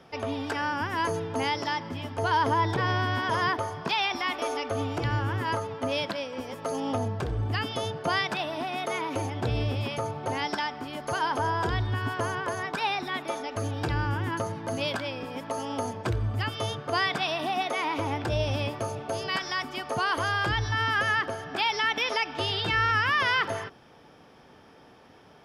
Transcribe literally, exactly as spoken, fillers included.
मैं लज बहला जे लड़ लगिया मेरे तू गम परे रहंदे मैं लज बहला जे लड़ लगिया मेरे तू गम परे रहंदे मैं लज बहला जे लड़ लगिया।